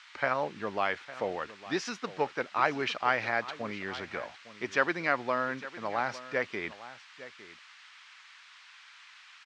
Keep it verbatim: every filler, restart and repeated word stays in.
Propel Your Life Forward. This is the book that I wish I had twenty years ago. It's everything I've learned in the last decade